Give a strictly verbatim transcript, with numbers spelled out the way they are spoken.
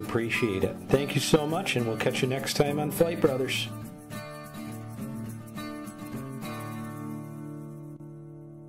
Appreciate it. Thank you so much, and we'll catch you next time on Flight Brothers.